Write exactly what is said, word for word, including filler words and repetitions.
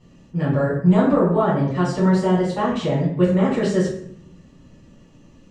Number number one in customer satisfaction with mattresses.